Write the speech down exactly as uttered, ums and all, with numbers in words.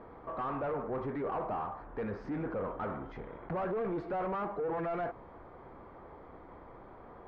કામદારો પોઝિટિવ આવતા તેને સીલ કરવામાં આવ્યું છે. વિસ્તારમાં કોરોનાના